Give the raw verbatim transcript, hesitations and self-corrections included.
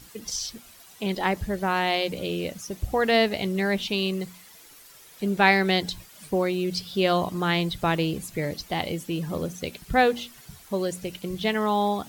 and I provide a supportive and nourishing environment for you to heal mind, body, spirit. That is the holistic approach. Holistic in general